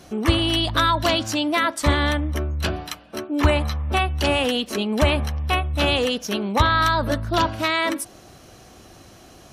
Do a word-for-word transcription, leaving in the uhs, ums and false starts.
We are waiting our turn. We're waiting, we're waiting while the clock hands